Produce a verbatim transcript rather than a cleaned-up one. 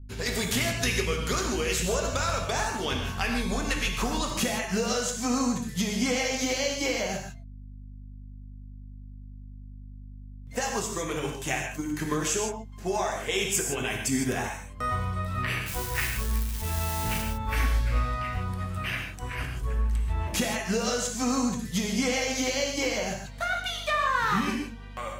If we can't think of a good wish, what about a bad one? I mean, wouldn't it be cool if Cat loves food? Yeah, yeah, yeah, yeah. That was from an old cat food commercial. Poir hates it when I do that. Cat loves food. Yeah, yeah, yeah, yeah. Puppy dog! Hmm?